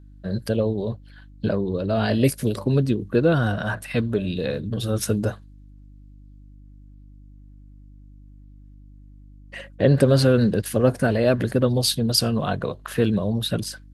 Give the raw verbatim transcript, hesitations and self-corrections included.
انت لو لو لو عليك في الكوميدي وكده ه- هتحب ال- المسلسل ده. انت مثلا اتفرجت على ايه قبل كده مصري مثلا وعجبك فيلم او مسلسل؟